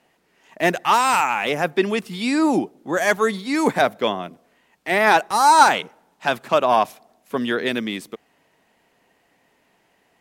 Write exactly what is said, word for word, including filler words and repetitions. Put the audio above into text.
And I have been with you wherever you have gone. And I have cut off from your enemies.